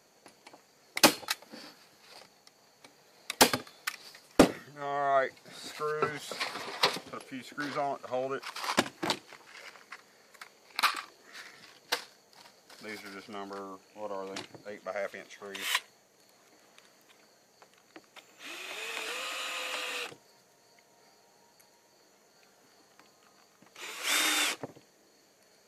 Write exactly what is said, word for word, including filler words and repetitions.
Alright, screws. Put a few screws on it to hold it. These are just number, what are they? Eight by half inch screws.